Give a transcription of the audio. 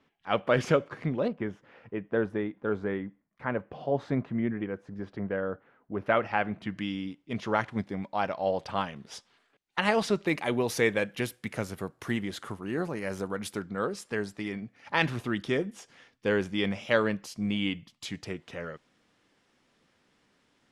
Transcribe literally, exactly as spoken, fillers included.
out by South Green Lake is it. There's a there's a kind of pulsing community that's existing there without having to be interacting with them at all times. And I also think I will say that just because of her previous career, like as a registered nurse, there's the in, and her three kids, there is the inherent need to take care of.